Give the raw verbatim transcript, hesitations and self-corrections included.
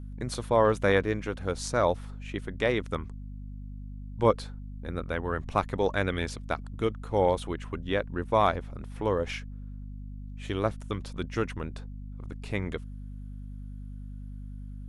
Insofar as they had injured herself, she forgave them. But, in that they were implacable enemies of that good cause which would yet revive and flourish, she left them to the judgment of the King of